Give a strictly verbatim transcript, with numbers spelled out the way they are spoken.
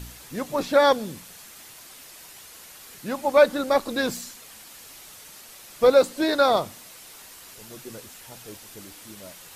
يبقوا شام، يبقوا بيت المقدس، فلسطين. Kemudian Ishak itu Palestina.